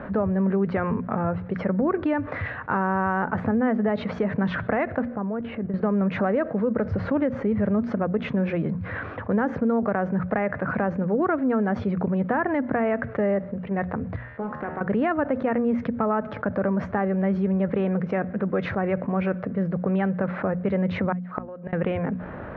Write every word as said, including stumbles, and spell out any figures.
бездомным людям в Петербурге. Основная задача всех наших проектов — помочь бездомному человеку выбраться с улицы и вернуться в обычную жизнь. У нас много разных проектов разного уровня. У нас есть гуманитарные проекты, например, там пункты обогрева, такие армейские палатки, которые мы ставим на зимнее время, где любой человек может без документов переночевать в холодное время.